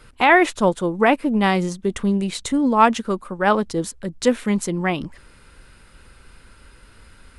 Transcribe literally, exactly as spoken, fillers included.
Aristotle recognizes between these two logical correlatives a difference in rank.